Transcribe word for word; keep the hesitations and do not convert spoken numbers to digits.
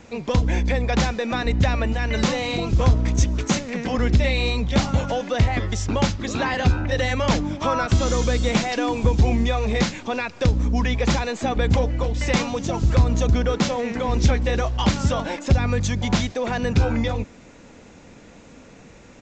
펜과 담배만 있다면 나는 랭보 치크치크 불을 땡겨 All the heavy smokers light up the demo 허나 서로에게 해로운 건 분명해 허나 또 우리가 사는 사회 곳곳에 무조건적으로 좋은 건 절대로 없어 사람을 죽이기도 하는 운명